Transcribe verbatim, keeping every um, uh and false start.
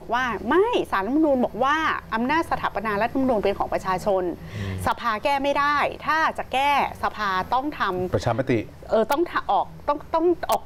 ว่าไม่ศาลรัฐธรรมนูญบอกว่าอำนาจสถาปนารัฐธรรมนูญเป็นของประชาชนสภาแก้ไม่ได้ถ้าจะแก้สภาต้องทำประชามติเออต้องออกต้องต้องออก